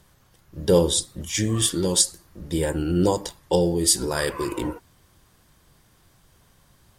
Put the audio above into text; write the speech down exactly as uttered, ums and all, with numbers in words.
Thus, Jews lost their not always reliable